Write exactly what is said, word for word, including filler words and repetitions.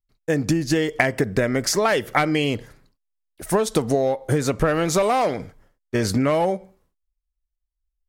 in D J Akademiks' life. I mean, first of all, his appearance alone. There's no